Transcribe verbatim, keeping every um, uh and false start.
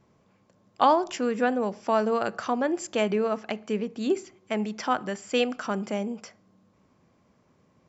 all children will follow a common schedule of activities and be taught the same content